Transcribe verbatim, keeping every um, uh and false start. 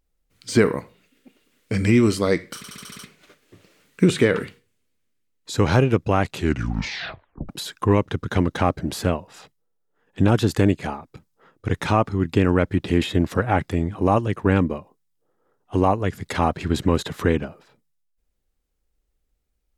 Zero. And he was like, he was scary. So how did a black kid who was grow up to become a cop himself? And not just any cop, but a cop who would gain a reputation for acting a lot like Rambo, a lot like the cop he was most afraid of.